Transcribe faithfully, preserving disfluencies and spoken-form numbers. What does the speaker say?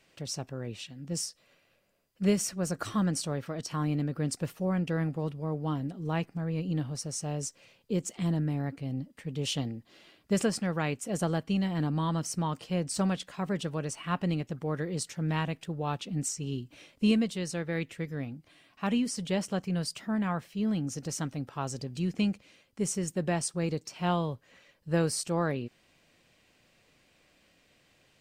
after separation. This, this was a common story for Italian immigrants before and during World War One. Like Maria Hinojosa says, it's an American tradition. This listener writes, as a Latina and a mom of small kids, so much coverage of what is happening at the border is traumatic to watch and see. The images are very triggering. How do you suggest Latinos turn our feelings into something positive? Do you think this is the best way to tell those stories?